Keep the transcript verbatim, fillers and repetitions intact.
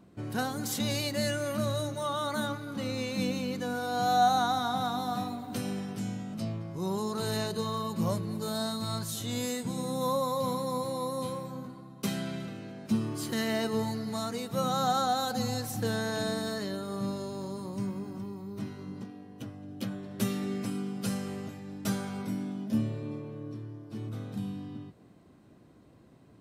당신을 응원합니다. 올해도 건강하시고 새해 복 많이 받으세요.